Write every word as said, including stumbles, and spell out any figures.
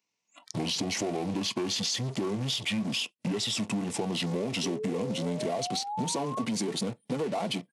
Nós estamos falando da espécie Synthemis gyrus. E essa estrutura em formas de montes ou pirâmides, né, entre aspas, não são cupinzeiros, né? Na verdade,